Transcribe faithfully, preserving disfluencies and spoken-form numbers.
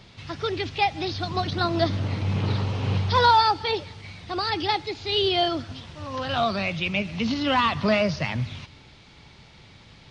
I couldn't have kept this up much longer. Hello, Alfie. Am I glad to see you? Oh, hello there, Jimmy. This is the right place, then.